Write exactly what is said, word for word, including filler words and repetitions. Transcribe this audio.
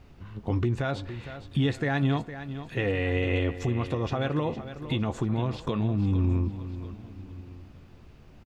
con pinzas, y este año eh, fuimos todos a verlo y no fuimos con un